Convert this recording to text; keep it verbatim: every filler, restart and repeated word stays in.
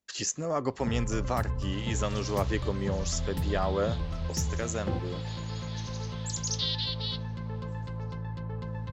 Wcisnęła go pomiędzy wargi i zanurzyła w jego miąższ swe białe, ostre zęby.